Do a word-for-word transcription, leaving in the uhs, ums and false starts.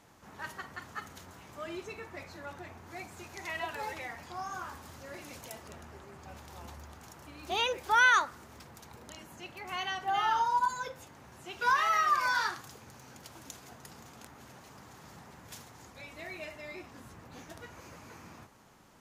Will you take a picture real quick? Greg, stick your head out over here. You're ready to catch him because he's about to fall. Can you Didn't fall. Please stick your head up now. Stick your head out here. Wait, there he is. There he is.